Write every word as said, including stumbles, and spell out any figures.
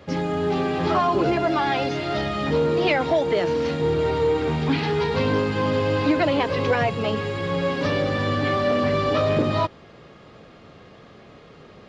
Oh, never mind. Here, hold this. You're going to have to drive me.